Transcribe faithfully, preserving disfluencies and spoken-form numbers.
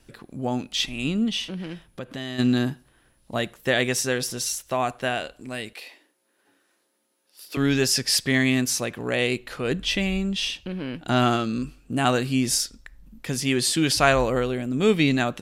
like, won't change. Mm-hmm. But then, like, there, I guess there's this thought that, like, through this experience, like, Ray could change. Mm-hmm. Um, now that he's, because he was suicidal earlier in the movie, now